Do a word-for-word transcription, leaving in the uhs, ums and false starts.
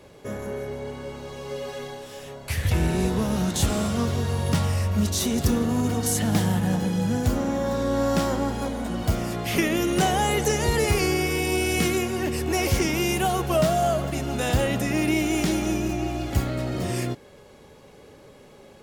그리워져 미치도록 사랑한 그날들이 내 잃어버린 날들이